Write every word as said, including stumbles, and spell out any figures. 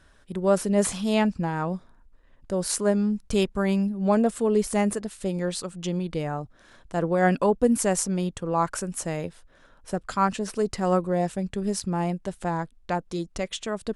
It was in his hand now, those slim, tapering, wonderfully sensitive fingers of Jimmie Dale that were an open sesame to locks and safe, subconsciously telegraphing to his mind the fact that the texture of the